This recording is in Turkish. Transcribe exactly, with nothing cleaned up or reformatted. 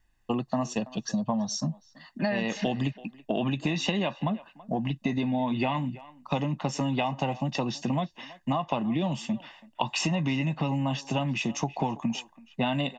Ağırlıkta nasıl yapacaksın? Yapamazsın. Evet. Ee, oblik, oblikleri şey yapmak, oblik dediğim o yan karın kasının yan tarafını çalıştırmak ne yapar biliyor musun? Aksine belini kalınlaştıran bir şey. Çok korkunç. Yani